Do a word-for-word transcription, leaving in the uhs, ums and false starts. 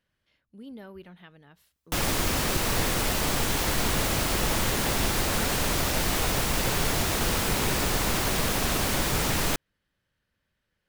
We know we don't have enough.